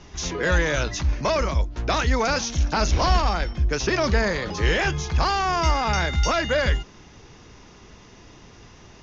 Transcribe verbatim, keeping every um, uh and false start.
Experience. Moto dot U S has live casino games. It's time. Play big.